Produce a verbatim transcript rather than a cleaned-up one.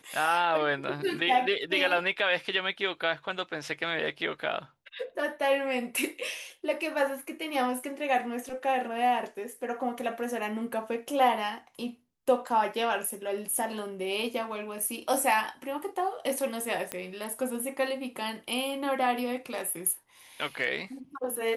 Ah, bueno. Di- di- Diga, la única vez que yo me equivocaba es cuando pensé que me había equivocado. Totalmente. Lo que pasa es que teníamos que entregar nuestro cuaderno de artes, pero como que la profesora nunca fue clara y tocaba llevárselo al salón de ella o algo así. O sea, primero que todo, eso no se hace. Las cosas se califican en horario de clases. Ok.